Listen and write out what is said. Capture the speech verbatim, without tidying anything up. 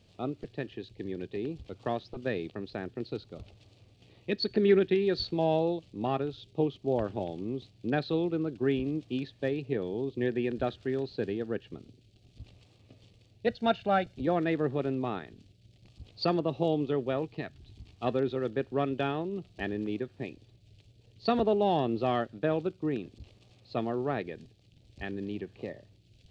unpretentious community across the bay from San Francisco. It's a community of small, modest post-war homes nestled in the green East Bay Hills near the industrial city of Richmond. It's much like your neighborhood and mine. Some of the homes are well kept. Others are a bit run down and in need of paint. Some of the lawns are velvet green. Some are ragged and in need of care.